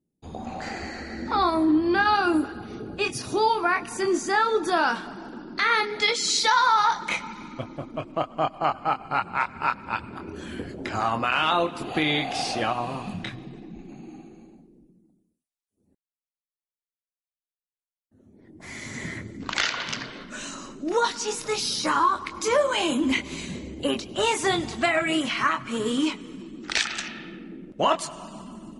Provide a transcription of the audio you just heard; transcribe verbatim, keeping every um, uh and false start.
Oh no! It's Horax and Zelda! And a shark! Come out, big shark. What is the shark doing? It isn't very happy. What?